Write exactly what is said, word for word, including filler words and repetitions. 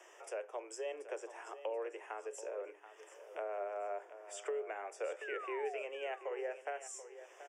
uh, comes in because it ha already has its own uh, screw mount. So if you're, if you're using an E F or E F S,